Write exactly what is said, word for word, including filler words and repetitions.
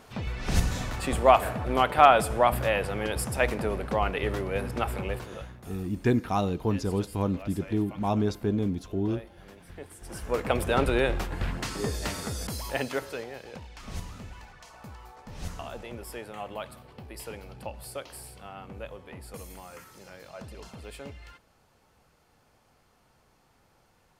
She's rough. My car is rough as. I mean, it's taken to the grinder everywhere. There's nothing left of it. I den grad er grunden til at ryste på hånden, fordi det blev meget mere spændende, end vi troede. It's just what it comes down to, yeah. And drifting, yeah, yeah. Uh, at the end of the season, I'd like to be sitting in the top six. Um, that would be sort of my, you know, ideal position.